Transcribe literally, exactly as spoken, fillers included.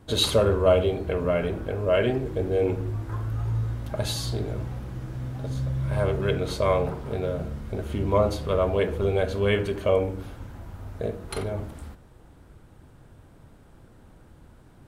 Just started writing and writing and writing, and then I, you know, I haven't written a song in a in a few months, but I'm waiting for the next wave to come. And, you know.